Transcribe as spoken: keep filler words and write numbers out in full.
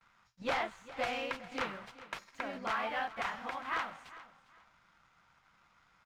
Yes, they do, to light up that whole house.